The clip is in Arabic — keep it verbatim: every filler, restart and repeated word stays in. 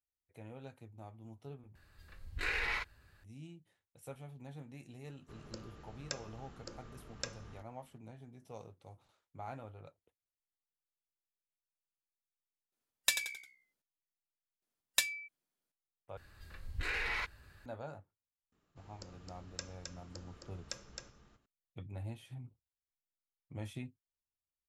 كان يقول لك ابن عبد المطلب دي. بس انا مش عارف ابن هاشم دي اللي هي ال ال ال القبيله، ولا هو كان حد اسمه كده يعني. انا ما اعرفش ابن هاشم دي طا- طا- معانا ولا لا. طيب انا بقى محمد بن عبد الله بن عبد المطلب ابن هاشم. ماشي.